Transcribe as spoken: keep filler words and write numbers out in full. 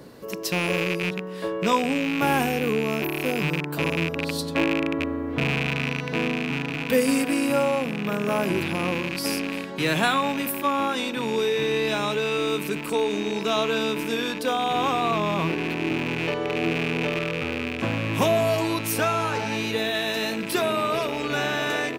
the tide, no matter what the cost. Baby, you're my lighthouse. You help me find a way out of the cold, out of the dark. Hold tight and don't let